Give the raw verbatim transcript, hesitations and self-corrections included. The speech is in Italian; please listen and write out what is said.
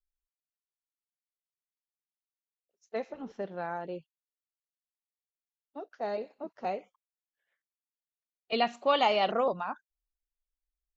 Stefano Ferrari. Ok, ok. E la scuola è a Roma?